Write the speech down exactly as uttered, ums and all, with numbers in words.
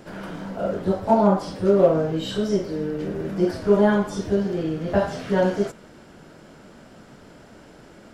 euh, de reprendre un petit peu euh, les choses et de, d'explorer un petit peu les, les particularités.